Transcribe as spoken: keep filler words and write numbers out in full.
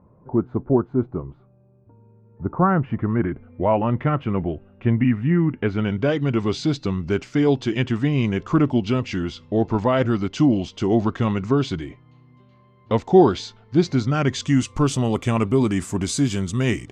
Adequate support systems. The crime she committed, while unconscionable, can be viewed as an indictment of a system that failed to intervene at critical junctures or provide her the tools to overcome adversity. Of course, this does not excuse personal accountability for decisions made.